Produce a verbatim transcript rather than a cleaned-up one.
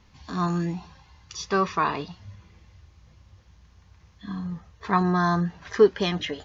um, stir fry um, from um, food pantry.